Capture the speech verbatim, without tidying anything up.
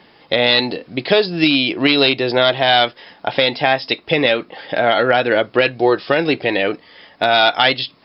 And because the relay does not have a fantastic pinout, uh, or rather a breadboard friendly pinout, uh, I just